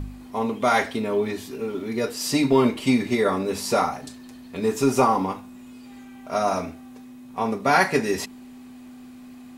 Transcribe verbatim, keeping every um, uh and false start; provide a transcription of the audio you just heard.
on the back, you know, is uh, we got the C one Q here on this side, and it's a Zama. Um, on the back of this,